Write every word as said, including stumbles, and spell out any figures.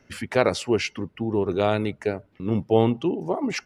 verificar a sua estrutura orgânica num ponto, vamos